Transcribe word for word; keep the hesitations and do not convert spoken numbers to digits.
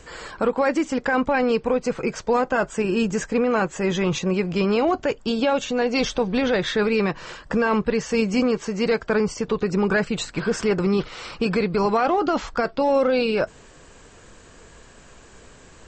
руководитель кампании против эксплуатации и дискриминации женщин Евгения Отто. И я очень надеюсь, что в ближайшее время к нам присоединится директор Института демографических исследований Игорь Белобородов, который...